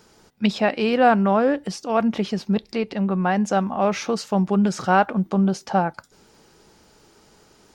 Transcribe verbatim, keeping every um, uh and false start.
Michaela Noll ist ordentliches Mitglied im Gemeinsamen Ausschuss von Bundesrat und Bundestag.